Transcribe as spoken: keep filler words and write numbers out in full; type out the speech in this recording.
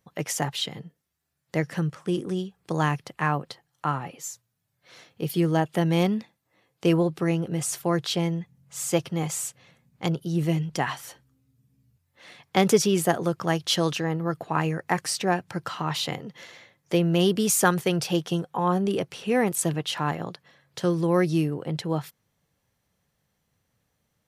exception. They're completely blacked out eyes. If you let them in, they will bring misfortune, sickness, and even death. Entities that look like children require extra precaution. They may be something taking on the appearance of a child to lure you into a